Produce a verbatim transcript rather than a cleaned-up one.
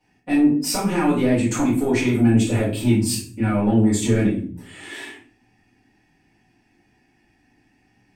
And somehow at the age of twenty-four, she even managed to have kids, you know, along this journey.